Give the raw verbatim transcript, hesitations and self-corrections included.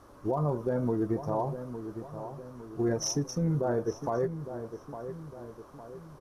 one of them with a guitar. We are sitting by the fire.